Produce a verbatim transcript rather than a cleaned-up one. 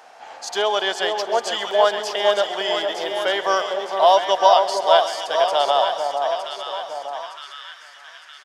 Still, it is a twenty-one ten lead in favor of the Bucks. Let's take a timeout.